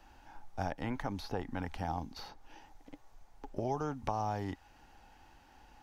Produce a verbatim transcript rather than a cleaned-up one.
uh, income statement accounts ordered by